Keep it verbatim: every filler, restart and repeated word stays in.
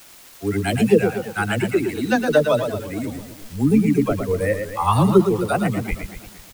ஒரு நடிகரா நான் நடிக்கிற எல்லா கதாபாத்திரத்திலையும் முழு ஈடுபாட்டோட ஆர்வத்தோட தான் நடிப்பேன்.